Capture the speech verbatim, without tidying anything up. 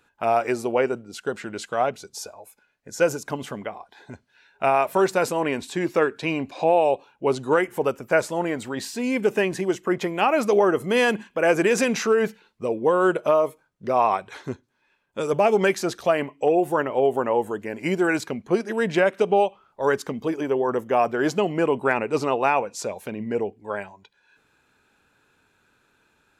uh, is the way that the Scripture describes itself. It says it comes from God. Uh, First Thessalonians two thirteen, Paul was grateful that the Thessalonians received the things he was preaching, not as the word of men, but as it is in truth, the word of God. The Bible makes this claim over and over and over again. Either it is completely rejectable or it's completely the word of God. There is no middle ground. It doesn't allow itself any middle ground.